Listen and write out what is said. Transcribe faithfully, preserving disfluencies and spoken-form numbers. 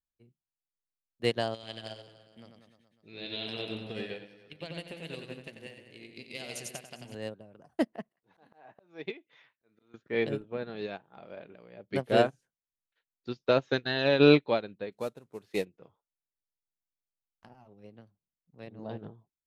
de lado a lado. No, no, no, no. De nada, no tanto ya. Igualmente me logro entender y, y a veces tartamudeo, la verdad. ¿Sí? Entonces, ¿qué dices? Bueno, ya, a ver, le voy a No, pues, picar. Tú estás en el cuarenta y cuatro por ciento. ah, bueno, bueno, bueno. Bueno.